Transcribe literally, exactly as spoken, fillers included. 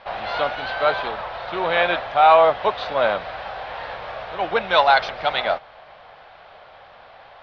He's something special. Two-handed power hook slam. Little windmill action coming up.